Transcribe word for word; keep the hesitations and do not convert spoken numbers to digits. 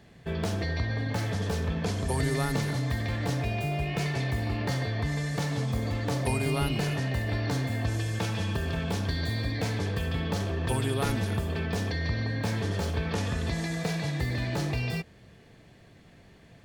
Only wonder. Only wonder. Only wonder.